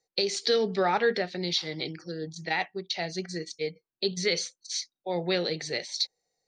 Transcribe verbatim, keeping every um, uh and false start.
A still broader definition includes that which has existed, exists, or will exist.